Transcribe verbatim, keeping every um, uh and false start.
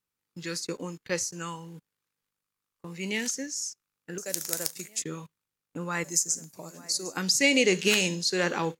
just your own personal conveniences, and look at the broader picture and why this is important. So I'm saying it again so that our